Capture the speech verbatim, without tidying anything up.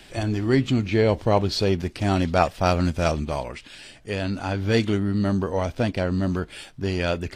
And the regional jail probably saved the county about five hundred thousand dollars. And I vaguely remember, or I think I remember, the uh, the